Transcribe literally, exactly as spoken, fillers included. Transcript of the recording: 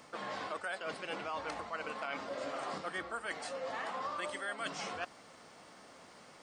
Okay. So it's been in development for quite a bit of time. Okay, perfect. Thank you very much.